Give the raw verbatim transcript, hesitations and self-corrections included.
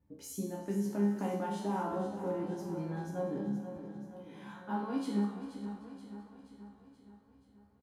piscina apenas para ficar embaixo da água olhando as meninas nadando. À noite,